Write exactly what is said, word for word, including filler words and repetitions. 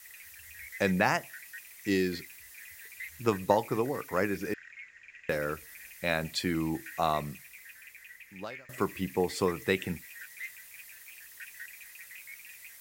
And that is the bulk of the work, right? Is it there and to um, light up for people so that they can